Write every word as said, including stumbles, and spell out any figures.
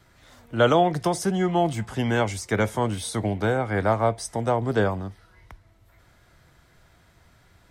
La langue d'enseignement du primaire jusqu'à la fin du secondaire est l'arabe standard moderne.